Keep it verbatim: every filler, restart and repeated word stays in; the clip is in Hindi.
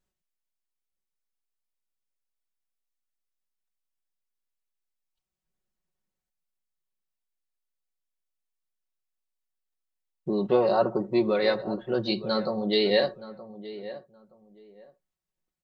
पूछो यार, कुछ भी बढ़िया पूछ लो, जीतना तो मुझे ही है।